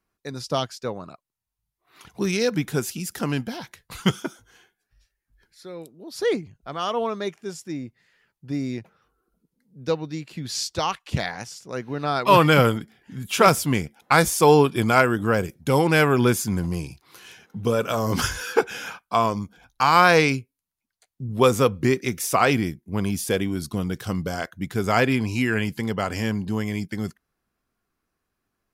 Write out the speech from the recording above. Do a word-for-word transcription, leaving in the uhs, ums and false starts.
and the stock still went up. Well, yeah, because he's coming back. So we'll see. I mean, I don't want to make this the the Double D Q stock cast. Like we're not. Oh we're, no, trust me. I sold and I regret it. Don't ever listen to me. But um, um, I was a bit excited when he said he was going to come back because I didn't hear anything about him doing anything with